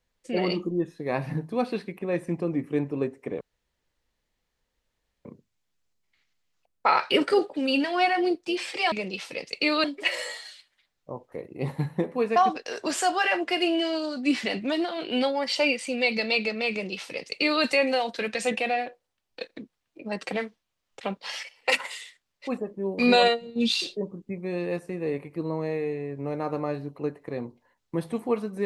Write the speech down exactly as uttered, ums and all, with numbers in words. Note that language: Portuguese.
não é onde eu é? queria chegar. Tu achas que aquilo é assim tão diferente do leite de creme? Pá, o que eu comi não era muito diferente. Grande diferença. Eu, Ok. Pois é que. talvez- o sabor é um bocadinho diferente, mas não, não achei assim mega, mega, mega diferente. Eu até na altura pensei que era eh, leite de creme. Pronto. Pois é que eu realmente Mas sempre tive essa ideia, que aquilo não é, não é nada mais do que leite de creme. Mas se tu fores a dizer